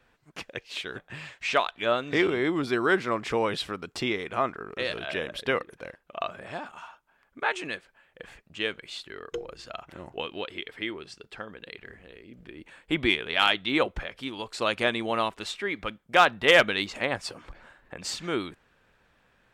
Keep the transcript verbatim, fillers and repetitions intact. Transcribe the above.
Okay, sure. Shotguns. He, he was the original choice for the T eight hundred. Was yeah, James Stewart there. Oh uh, yeah. Imagine if, if Jimmy Stewart was uh oh. what what he, if he was the Terminator. He'd be he'd be the ideal pick. He looks like anyone off the street, but god damn it, he's handsome and smooth.